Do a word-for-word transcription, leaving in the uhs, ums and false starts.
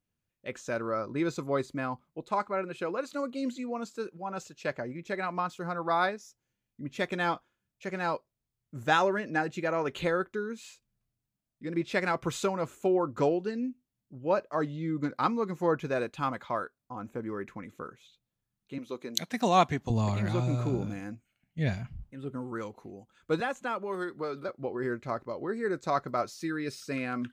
et cetera. Leave us a voicemail. We'll talk about it in the show. Let us know what games you want us to want us to check out. You can be checking out Monster Hunter Rise. You can be checking out checking out Valorant now that you got all the characters. You're going to be checking out Persona four Golden. What are you going to... I'm looking forward to that Atomic Heart on February twenty-first. Game's looking... I think a lot of people are. Game's looking uh, cool, man. Yeah. Game's looking real cool. But that's not what we're, what we're here to talk about. We're here to talk about Serious Sam